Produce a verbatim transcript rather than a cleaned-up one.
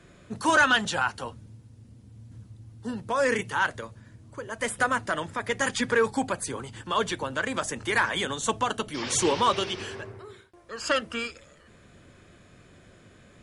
Ancora mangiato. Un po' in ritardo. Quella testa matta non fa che darci preoccupazioni. Ma oggi quando arriva sentirà, io non sopporto più il suo modo di... Senti...